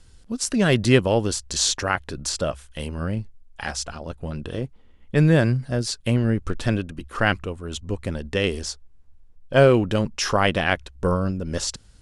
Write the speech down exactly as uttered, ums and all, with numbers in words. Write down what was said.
"What's the idea of all this distracted stuff, Amory?" asked Alec one day. And then, as Amory pretended to be cramped over his book in a daze, "Oh, don't try to act Burn the Mystic.